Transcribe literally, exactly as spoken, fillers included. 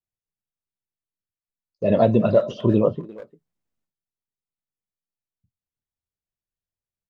يعني مقدم اداء اسطوري دلوقتي.